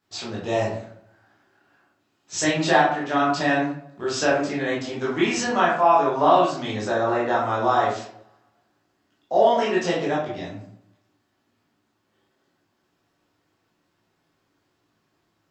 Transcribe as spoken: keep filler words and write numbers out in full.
It's from the dead. Same chapter, John ten, verse seventeen and eighteen. The reason my Father loves me is that I lay down my life only to take it up again.